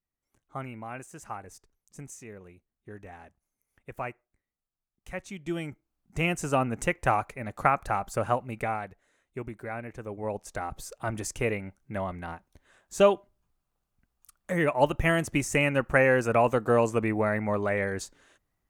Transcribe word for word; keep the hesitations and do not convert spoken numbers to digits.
Honey, modest is hottest. Sincerely, your dad. If I catch you doing dances on the TikTok in a crop top, so help me God, you'll be grounded till the world stops. I'm just kidding. No, I'm not. So, all the parents be saying their prayers that all their girls, they'll be wearing more layers.